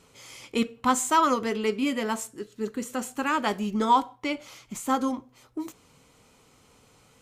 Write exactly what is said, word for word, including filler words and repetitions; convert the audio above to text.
e passavano per le vie della, per questa strada di notte. È stato un, un